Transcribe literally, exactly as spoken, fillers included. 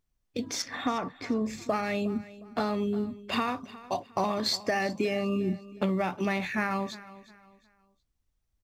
It's hard to find um park or, or stadium around my house.